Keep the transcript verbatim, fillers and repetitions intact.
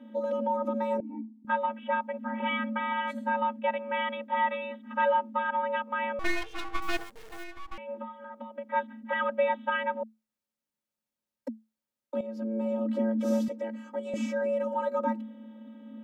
a little more of a man. I love shopping for handbags. I love getting mani-pedis. I love bottling up my emotions. Being vulnerable because that would be a sign of... Is a male characteristic there. Are you sure you don't want to go back?